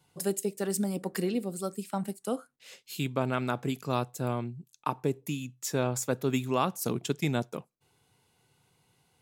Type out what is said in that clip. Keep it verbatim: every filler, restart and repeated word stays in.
odvetvie, ktoré sme nepokryli vo Zlatých fanfektoch? Chýba nám napríklad um, apetít uh, svetových vládcov. Čo ty na to?